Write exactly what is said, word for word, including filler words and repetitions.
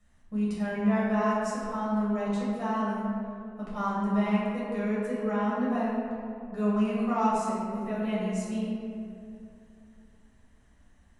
We turned our backs upon the wretched valley, upon the bank that girds it round about, going across it without any speed.